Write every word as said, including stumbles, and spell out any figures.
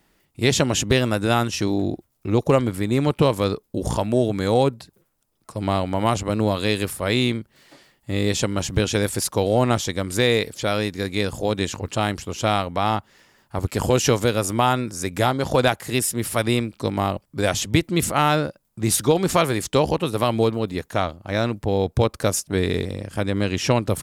יש שם משבר נדל"ן שהוא, לא כולם מבינים אותו, אבל הוא חמור מאוד, כלומר, ממש בנו הרי רפאים, יש שם משבר של אפס קורונה, שגם זה אפשר להתגלגל חודש, חודשיים, שלושה, ארבעה, אבל ככל שעובר הזמן, זה גם יכול להקריס מפעלים, כלומר, להשבית מפעל, לסגור מפעל ולפתוח אותו, זה דבר מאוד מאוד יקר. היה לנו פה פודקאסט באחד ימי ראשון,